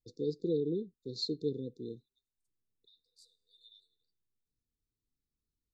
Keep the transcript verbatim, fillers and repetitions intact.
¿Puedes creerlo? Fue súper rápido.